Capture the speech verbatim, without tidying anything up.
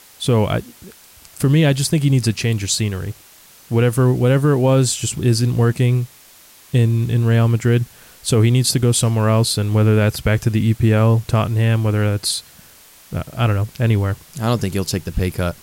So I, for me, I just think he needs to change your scenery. Whatever whatever it was just isn't working in, in Real Madrid. So he needs to go somewhere else, and whether that's back to the E P L, Tottenham, whether that's, uh, I don't know, anywhere. I don't think he'll take the pay cut.